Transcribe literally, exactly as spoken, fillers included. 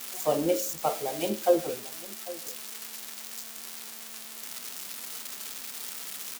font més probablement que el vent.